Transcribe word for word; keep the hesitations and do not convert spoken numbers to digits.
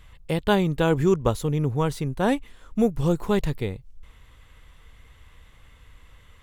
এটা ইণ্টাৰভিউত বাছনি নোহোৱাৰ চিন্তাই মোক ভয় খুৱাই থাকে।